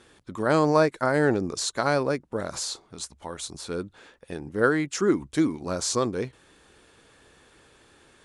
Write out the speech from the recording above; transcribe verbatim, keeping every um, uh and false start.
The ground like iron and the sky like brass, as the parson said, and very true, too, last Sunday.